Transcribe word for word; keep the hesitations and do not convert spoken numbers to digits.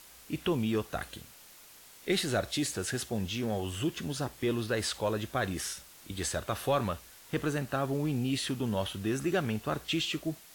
Hitomi Otake. Estes artistas respondiam aos últimos apelos da escola de Paris e, de certa forma, representavam o início do nosso desligamento artístico